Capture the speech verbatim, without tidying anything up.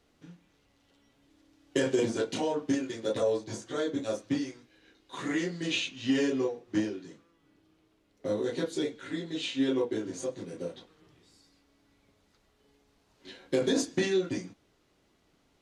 And there is a tall building that I was describing as being creamish yellow building. Uh, I kept saying creamish yellow building, something like that. And this building